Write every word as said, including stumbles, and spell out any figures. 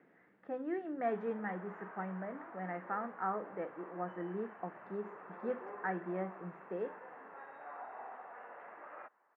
Can you imagine my disappointment when I found out that it was a list of gift, gift ideas instead?